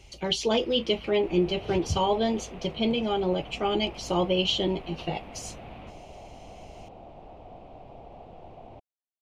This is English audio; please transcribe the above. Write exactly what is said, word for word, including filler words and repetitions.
are slightly different in different solvents depending on electronic solvation effects.